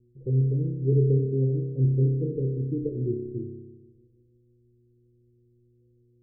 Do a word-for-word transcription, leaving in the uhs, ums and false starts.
Hongkong wurde von früher an ein Zentrum der Computerindustrie.